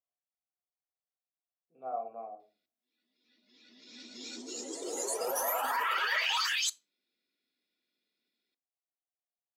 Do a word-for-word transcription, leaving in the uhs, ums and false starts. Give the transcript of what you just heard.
Não, não.